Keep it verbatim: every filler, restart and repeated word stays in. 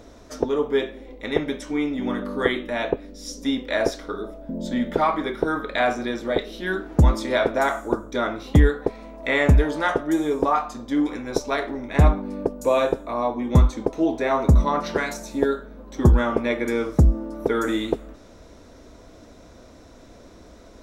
a little bit, and in between you want to create that steep S curve. So you copy the curve as it is right here. Once you have that, we're done here. And there's not really a lot to do in this Lightroom app, but uh, we want to pull down the contrast here to around negative thirty.